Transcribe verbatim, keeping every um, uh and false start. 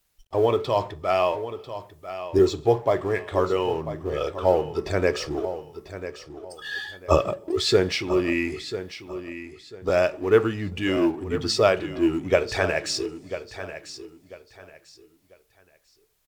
I want to talk about. I want to talk about. There's a book by Grant Cardone by Grant uh, Cardone, called The ten X Rule. The ten X Rule. Uh, essentially, uh, essentially, that whatever you do, when you decide to do, you got a ten X it. You got a ten X it. You got a ten X it.